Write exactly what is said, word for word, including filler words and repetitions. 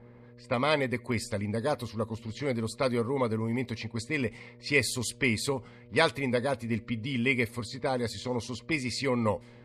Stamane, ed è questa, l'indagato sulla costruzione dello stadio a Roma del Movimento cinque Stelle si è sospeso, gli altri indagati del P D, Lega e Forza Italia si sono sospesi sì o no.